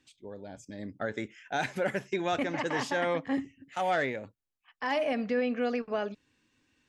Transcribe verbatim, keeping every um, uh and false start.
your last name, Arthi. Uh, but Arthi, welcome to the show. How are you? I am doing really well.